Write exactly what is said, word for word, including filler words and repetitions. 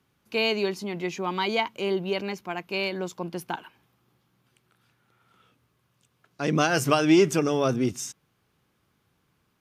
que dio el señor Joshua Maya el viernes para que los contestaran. ¿Hay más bad beats o no bad beats?